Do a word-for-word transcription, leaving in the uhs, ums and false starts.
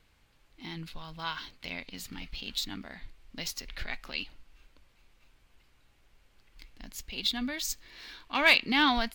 And voila, there is my page number listed correctly. That's page numbers. All right, now let's